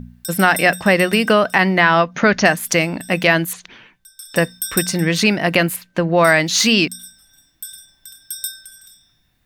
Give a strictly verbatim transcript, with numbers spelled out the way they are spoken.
was not yet quite illegal, and now protesting against the Putin regime, against the war. And she